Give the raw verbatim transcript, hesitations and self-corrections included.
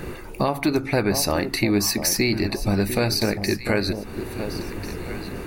After the plebiscite he was succeeded by the first elected president.